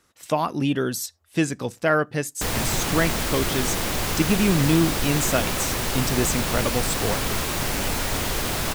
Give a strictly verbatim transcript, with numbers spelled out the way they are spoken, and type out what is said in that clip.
thought leaders, physical therapists, and strength coaches to give you new insights into this incredible sport.